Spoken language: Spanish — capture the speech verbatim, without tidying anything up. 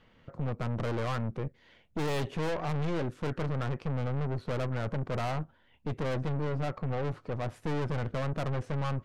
como tan relevante. Y de hecho a mí él fue el personaje que menos me gustó de la primera temporada, y todo el tiempo, o sea, como uff, qué fastidio tener que aguantarme este man,